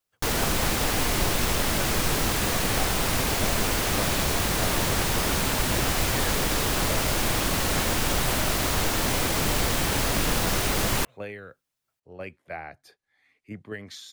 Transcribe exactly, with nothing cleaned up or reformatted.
Player like that, he brings